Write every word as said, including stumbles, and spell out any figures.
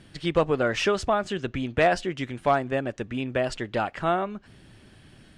To keep up with our show sponsors, The Bean Bastards, you can find them at the bean bastard dot com.